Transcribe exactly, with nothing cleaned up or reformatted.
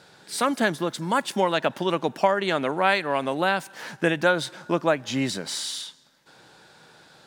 sometimes looks much more like a political party on the right or on the left than it does look like Jesus.